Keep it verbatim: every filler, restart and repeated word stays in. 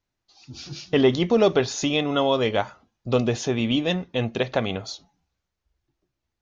El equipo lo persigue en una bodega, donde se dividen en tres caminos.